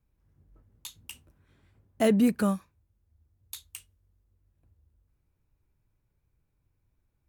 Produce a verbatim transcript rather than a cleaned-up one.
Ẹbí kan.